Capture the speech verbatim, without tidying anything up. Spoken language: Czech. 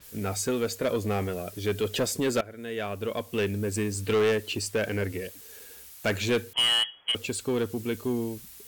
na Silvestra oznámila, že dočasně zahrne jádro a plyn mezi zdroje čisté energie. Takže pro Českou republiku